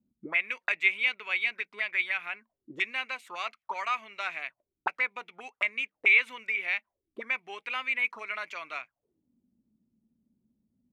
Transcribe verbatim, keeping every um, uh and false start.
ਮੈਨੂੰ ਅਜਿਹੀਆਂ ਦਵਾਈਆਂ ਦਿੱਤੀਆਂ ਗਈਆਂ ਹਨ ਜਿਨ੍ਹਾਂ ਦਾ ਸਵਾਦ ਕੌੜਾ ਹੁੰਦਾ ਹੈ ਅਤੇ ਬਦਬੂ ਇੰਨੀ ਤੇਜ਼ ਹੁੰਦੀ ਹੈ ਕਿ ਮੈਂ ਬੋਤਲਾਂ ਵੀ ਨਹੀਂ ਖੋਲ੍ਹਣਾ ਚਾਹੁੰਦਾ।